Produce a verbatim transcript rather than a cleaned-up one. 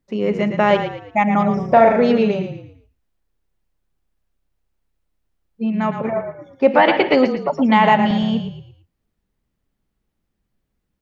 sigue sentadita, no, está horrible. Sí, no, pero qué padre que te guste cocinar a mí.